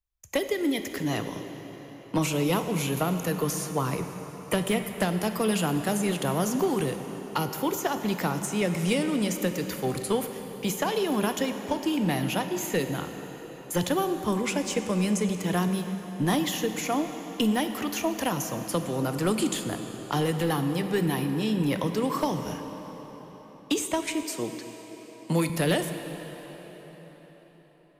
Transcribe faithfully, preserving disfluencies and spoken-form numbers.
Wtedy mnie tknęło. Może ja używam tego swipe, tak jak tamta koleżanka zjeżdżała z góry, a twórcy aplikacji, jak wielu niestety twórców, pisali ją raczej pod jej męża i syna. Zaczęłam poruszać się pomiędzy literami najszybszą i najkrótszą trasą, co było nawet logiczne, ale dla mnie bynajmniej nieodruchowe. I stał się cud. Mój telefon...